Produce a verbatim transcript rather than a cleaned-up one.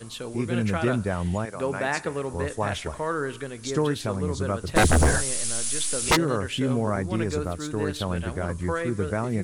And so we're going to try to down light go back a little bit. Pastor Carter is going to give just a little bit of a testimony and uh, just a minute or so. Here are a few more ideas about storytelling to guide you through the valiant